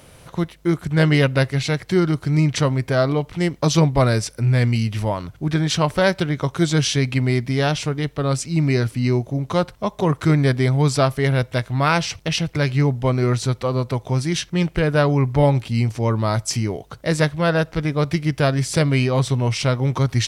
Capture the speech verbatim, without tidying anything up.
hogy ők nem érdekesek, tőlük nincs amit ellopni, azonban ez nem így van. Ugyanis ha feltörik a közösségi médiás, vagy éppen az e-mail fiókunkat, akkor könnyedén hozzáférhetnek más, esetleg jobban őrzött adatokhoz is, mint például banki információk. Ezek mellett pedig a digitális személyi azonosságunkat is